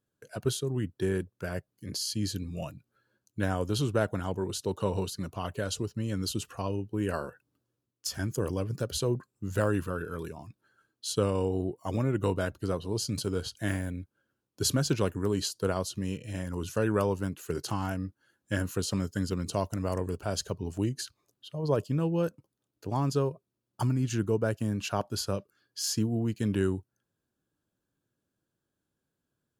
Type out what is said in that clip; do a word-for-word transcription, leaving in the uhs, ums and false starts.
episode we did back in season one. Now, this was back when Albert was still co-hosting the podcast with me, and this was probably our tenth or eleventh episode, very, very early on. So I wanted to go back because I was listening to this, and this message like really stood out to me, and it was very relevant for the time and for some of the things I've been talking about over the past couple of weeks. So I was like, you know what, Delonzo, I'm going to need you to go back in, chop this up, see what we can do.